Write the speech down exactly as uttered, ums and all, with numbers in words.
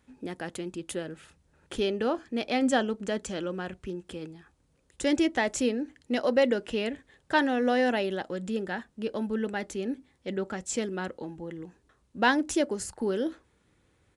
nyaka twenty twelve. Kendo ne en jalup jatelo mar piny Kenya. twenty thirteen ne obedo ker kanoloyo Raila Odinga gi ombulu matin e dok achiel mar ombulu. Bang' tieko skul,